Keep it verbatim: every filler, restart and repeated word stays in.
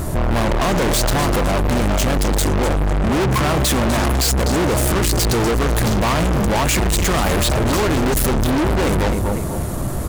While others talk about being gentle to work, we're proud to announce that we're the first to deliver combined washers dryers awarded with the Blue Label.